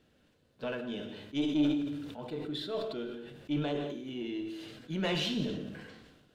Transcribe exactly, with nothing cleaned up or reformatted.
dans l'avenir. Et, et en quelque sorte, ima, imagine